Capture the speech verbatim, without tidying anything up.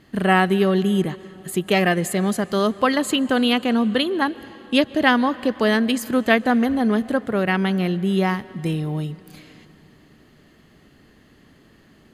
Radio Lira. Así que agradecemos a todos por la sintonía que nos brindan y esperamos que puedan disfrutar también de nuestro programa en el día de hoy.